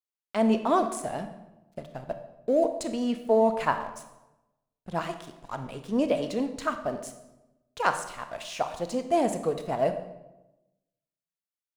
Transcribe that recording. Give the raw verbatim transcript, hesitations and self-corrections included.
And the answer, said Filbert, ought to be four cows. But I keep on making it eight and twopence. Just have a shot at it, there's a good fellow.